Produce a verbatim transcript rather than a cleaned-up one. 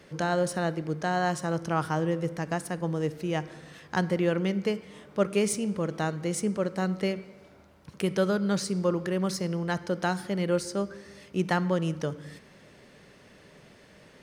diputados, a las diputadas, a los trabajadores de esta casa, como decía anteriormente, porque es importante, es importante que todos nos involucremos en un acto tan generoso y tan bonito.